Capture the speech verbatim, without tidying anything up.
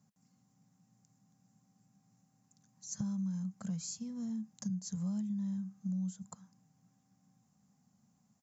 самая красивая танцевальная музыка